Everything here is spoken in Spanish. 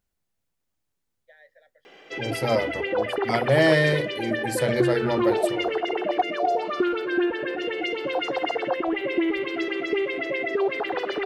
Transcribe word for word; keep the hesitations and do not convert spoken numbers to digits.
Exacto. Pues, gané y, y salí esa misma persona.